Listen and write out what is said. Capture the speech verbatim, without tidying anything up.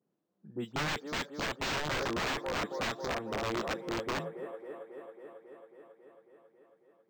Did you expect something to look exactly the way that they did?